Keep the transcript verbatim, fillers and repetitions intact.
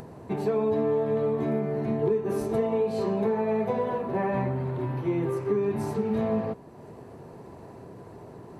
It's old with the station wagon back, kids could sleep.